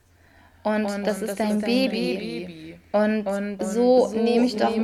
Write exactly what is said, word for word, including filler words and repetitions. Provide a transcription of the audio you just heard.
Und, und das ist das dein ist Baby. Baby. Und, und so, so nehme ich doch